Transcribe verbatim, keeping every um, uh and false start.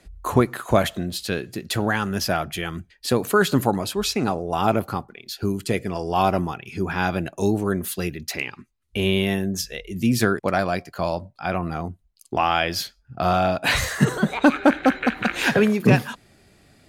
quick questions to, to, to round this out, Jim. So first and foremost, we're seeing a lot of companies who've taken a lot of money, who have an overinflated T A M. And these are what I like to call, I don't know, lies. Uh, I mean, you've got